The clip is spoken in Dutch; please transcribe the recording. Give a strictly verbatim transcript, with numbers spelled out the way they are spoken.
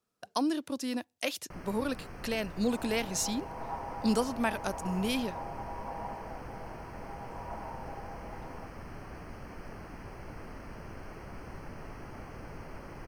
De andere proteïnen echt behoorlijk klein, moleculair gezien, omdat het maar uit negen